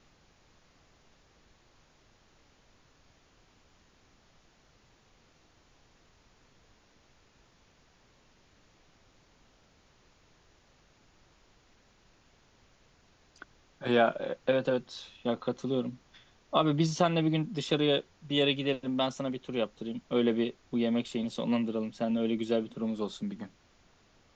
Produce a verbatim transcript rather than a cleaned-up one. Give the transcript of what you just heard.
Ya e, evet evet ya katılıyorum. Abi biz seninle bir gün dışarıya bir yere gidelim. Ben sana bir tur yaptırayım. Öyle bir bu yemek şeyini sonlandıralım. Seninle öyle güzel bir turumuz olsun bir gün.